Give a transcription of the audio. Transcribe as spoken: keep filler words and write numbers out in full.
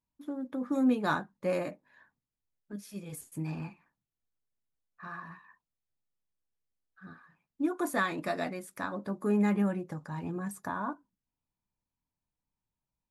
すると風味があって、美味しいですね。はい。はい。ようこさんいかがですか？お得意な料理とかありますか？